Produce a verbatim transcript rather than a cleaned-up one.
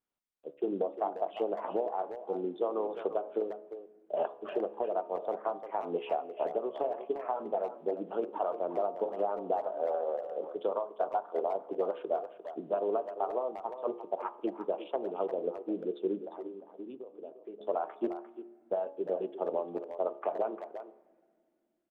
چون با سرپرستان هوا از میزان و شدت خشونت‌ها در افغانستان هم کم میشه. در روزهای اخیر هم در دیدهای پراکنده و گاهی هم در انفجارات در برخی ولایات گزارش شده. در ولایت اروان هر سال که در هفته گذشته نیروهای دولتی بسیاری به همین محدودی را که در سه سال اخیر در اداره طالبان برطرف کردن